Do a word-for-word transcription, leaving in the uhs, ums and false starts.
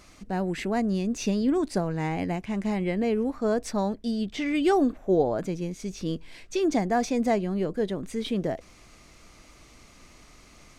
一百五十万年前一路走来，来看看人类如何从已知用火这件事情进展到现在拥有各种资讯的